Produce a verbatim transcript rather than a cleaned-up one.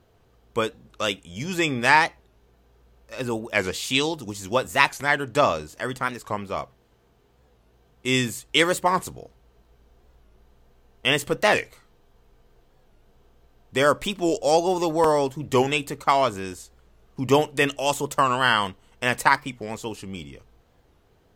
But, like, using that as a, as a shield, which is what Zack Snyder does every time this comes up, is irresponsible. And it's pathetic. There are people all over the world who donate to causes who don't then also turn around and attack people on social media.